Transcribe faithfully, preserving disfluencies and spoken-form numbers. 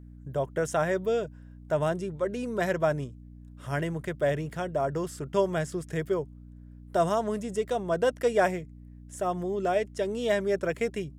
Doctor Sahib, तव्हां जी वॾी महिरबानी। हाणे मूंखे पहिरीं खां ॾाढो सुठो महसूसु थिए पियो। तव्हां मुंहिंजी जेका मदद कई आहे, सा मूं लाइ चङी अहमियत रखे थी।